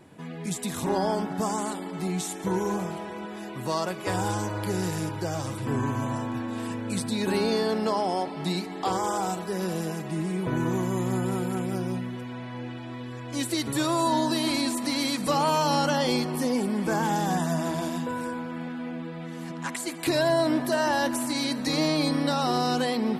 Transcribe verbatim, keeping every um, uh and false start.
Is die grondpad, die spoor waar ek elke dag loop. Is die reën op die aarde, die woord. Is die doel, is die waarheid en weg. Ek sien kind, ek sien dienaar en